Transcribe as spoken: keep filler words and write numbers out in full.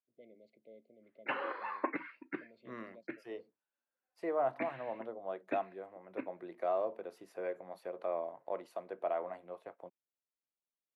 bueno, más que todo económicamente, como siempre mm, las cosas. Sí. Sí, bueno, estamos en un momento como de cambio, es un momento complicado, pero sí se ve como cierto horizonte para algunas industrias puntuales.